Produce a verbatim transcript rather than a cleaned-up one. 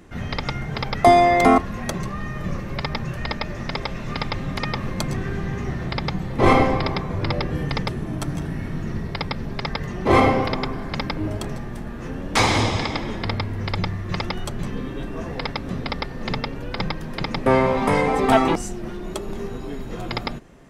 Habis.